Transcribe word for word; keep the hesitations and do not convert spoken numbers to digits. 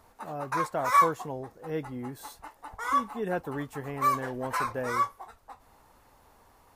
uh, just our personal egg use, you'd have to reach your hand in there once a day.